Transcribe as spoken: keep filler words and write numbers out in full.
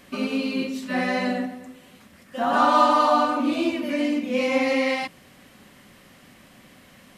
Kto mi wybierze?